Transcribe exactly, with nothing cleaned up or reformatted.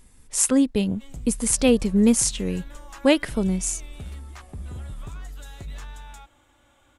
Sleeping is the state of mystery, wakefulness.